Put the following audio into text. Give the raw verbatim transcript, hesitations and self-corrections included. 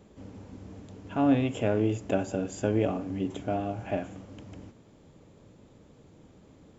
how many calories does a serving of Raita have